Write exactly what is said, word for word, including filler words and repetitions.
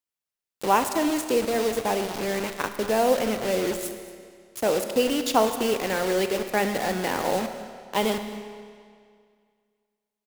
The last time we stayed there was about a year and a half ago, and it was, so it was Katie, Chelsea, and our really good friend, Anel, and